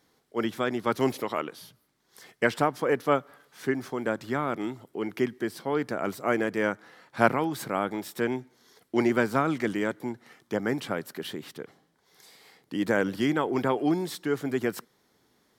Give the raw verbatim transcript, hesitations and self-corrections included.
und ich weiß nicht, was sonst noch alles. Er starb vor etwa fünfhundert Jahren und gilt bis heute als einer der herausragendsten Universalgelehrten der Menschheitsgeschichte. Die Italiener unter uns dürfen sich jetzt